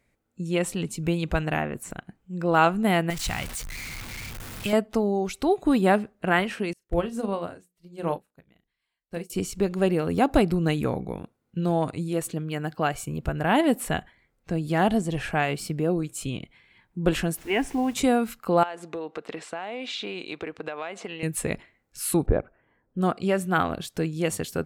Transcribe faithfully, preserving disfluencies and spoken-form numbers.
если тебе не понравится. Главное — начать. Эту штуку я раньше использовала с тренировками. То есть я себе говорила, я пойду на йогу, но если мне на классе не понравится, то я разрешаю себе уйти. В большинстве случаев класс был потрясающий, и преподавательницы супер. Но я знала, что если что-то